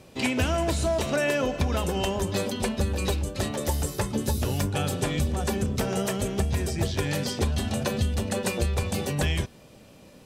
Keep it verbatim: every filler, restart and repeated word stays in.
Que não sofreu por amor, nunca vi fazer tanta exigência.